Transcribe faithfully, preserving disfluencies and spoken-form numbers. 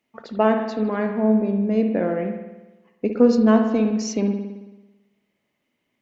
walked back to my home in Maybury because nothing seemed